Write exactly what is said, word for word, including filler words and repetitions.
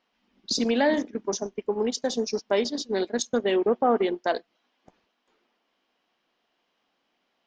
Similares grupos anticomunistas en sus países en el resto de Europa Oriental.